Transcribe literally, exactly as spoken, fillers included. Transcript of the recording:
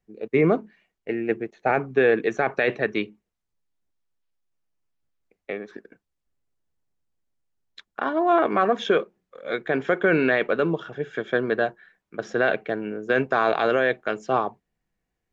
القديمة اللي بتتعد الإذاعة بتاعتها دي. آه، هو معرفش، كان فاكر إن هيبقى دمه خفيف في الفيلم ده، بس لا، كان زي أنت على على رأيك كان صعب.